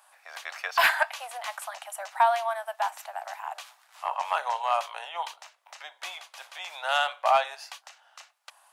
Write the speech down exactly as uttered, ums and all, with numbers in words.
He's a good kisser? He's an excellent kisser. Probably one of the best I've ever had. I'm not gonna lie, man. You be, be, to be non-biased,